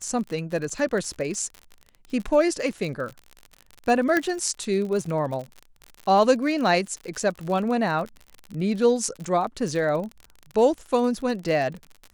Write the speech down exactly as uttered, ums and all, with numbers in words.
something that is hyperspace, he poised a finger. But emergence, too, was normal. All the green lights except one went out, needles dropped to zero, both phones went dead,